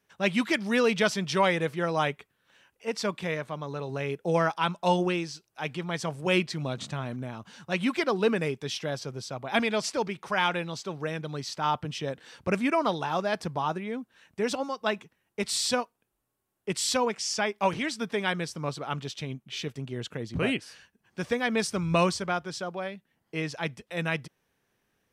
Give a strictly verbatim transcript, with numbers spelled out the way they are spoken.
Like, you could really just enjoy it if you're like, it's okay if I'm a little late, or I'm always, I give myself way too much time now. Like, you can eliminate the stress of the subway. I mean, it'll still be crowded and it'll still randomly stop and shit. But if you don't allow that to bother you, there's almost like, it's so, it's so exciting. Oh, here's the thing I miss the most about, I'm just change, shifting gears crazy. Please. The thing I miss the most about the subway is I, and I,